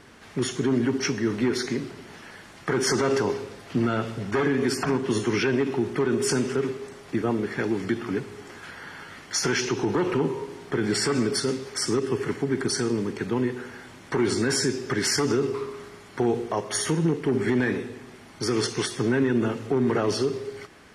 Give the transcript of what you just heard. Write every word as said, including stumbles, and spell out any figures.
господин Любчо Георгиевски, председател на дерегистрираното сдружение Културен център Иван Михайлов Битоля, срещу когото преди седмица съдът в Република Северна Македония произнесе присъда по абсурдното обвинение за разпространение на омраза